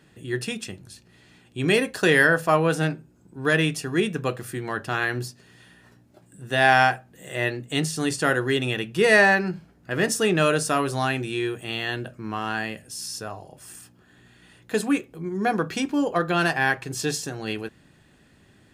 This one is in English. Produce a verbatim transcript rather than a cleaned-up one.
your teachings. You made it clear, if I wasn't ready to read the book a few more times, that and instantly started reading it again, I've instantly noticed I was lying to you and myself. Because we remember, people are going to act consistently with